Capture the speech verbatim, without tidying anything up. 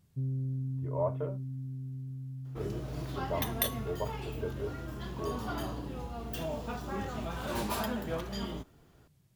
Die Orte bilden zusammen das Beobachtungsviertel.